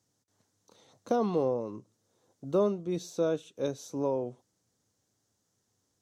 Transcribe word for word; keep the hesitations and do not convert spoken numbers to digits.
Come on, don't be such a slob.